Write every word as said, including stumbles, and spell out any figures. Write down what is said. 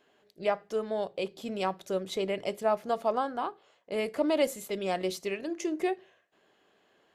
yaptığım o ekin yaptığım şeylerin etrafına falan da e, kamera sistemi yerleştirirdim. Çünkü